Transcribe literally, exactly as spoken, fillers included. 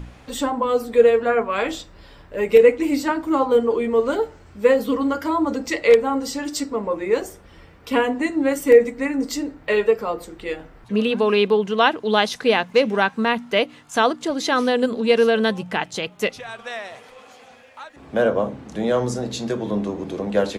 Düşen bazı görevler var. E, gerekli hijyen kurallarına uymalı ve zorunda kalmadıkça evden dışarı çıkmamalıyız. Kendin ve sevdiklerin için evde kal Türkiye. Milli voleybolcular Ulaş Kıyak ve Burak Mert de sağlık çalışanlarının uyarılarına dikkat çekti. Merhaba, dünyamızın içinde bulunduğu bu durum gerçekten